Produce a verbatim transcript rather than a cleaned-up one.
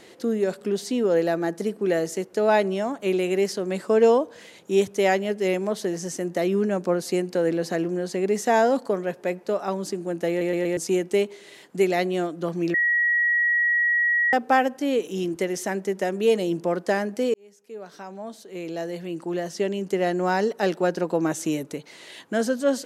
estudio exclusivo de la matrícula de sexto año, el egreso mejoró y este año tenemos el sesenta y uno por ciento de los alumnos egresados con respecto a un cincuenta y siete por ciento del año dos mil veinte. La parte interesante también e importante es que bajamos eh, la desvinculación interanual al cuatro coma siete. Nosotros